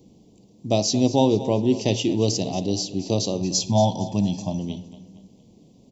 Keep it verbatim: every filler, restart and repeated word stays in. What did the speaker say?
but Singapore will probably catch it worse than others because of its small open economy.